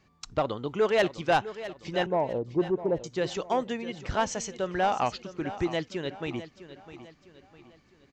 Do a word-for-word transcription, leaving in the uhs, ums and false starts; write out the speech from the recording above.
Pardon, donc le Real qui va finalement euh, débloquer la situation en deux minutes grâce à cet homme-là. Alors je trouve que le penalty, honnêtement, il est